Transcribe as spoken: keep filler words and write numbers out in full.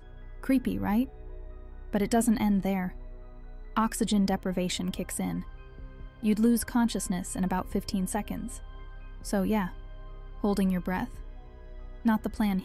Creepy, right? But it doesn't end there. Oxygen deprivation kicks in. You'd lose consciousness in about fifteen seconds. So yeah, holding your breath. Not the plan